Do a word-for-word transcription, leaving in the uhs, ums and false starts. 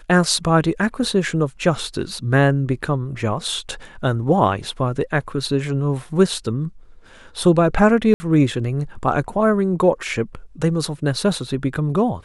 As by the acquisition of justice men become just, and wise by the acquisition of wisdom, so by parity of reasoning, by acquiring godship, they must of necessity become God.